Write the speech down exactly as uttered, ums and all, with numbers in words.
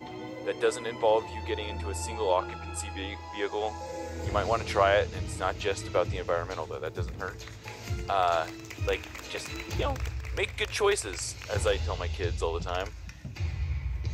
that doesn't involve you getting into a single occupancy vehicle, you might want to try it. And it's not just about the environmental, though. That doesn't hurt. Uh, like, just, you know, make good choices, as I tell my kids all the time.